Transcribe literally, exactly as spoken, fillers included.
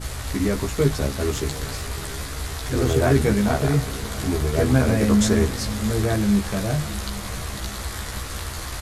Κυριάκος Φέτσα, καλώς ήρθες. Εδώ σε βρήκα, Δημήτρη. Και εμένα είναι μεγάλη μου χαρά.